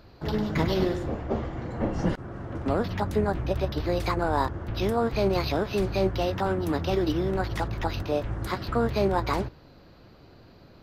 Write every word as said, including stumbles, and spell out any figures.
とにかける。もう一つ乗ってて気づいたのは、中央線や小新線系統に負ける理由の一つとして、八高線は単